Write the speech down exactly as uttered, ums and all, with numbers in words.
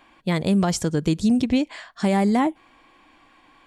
Yani en başta da dediğim gibi hayaller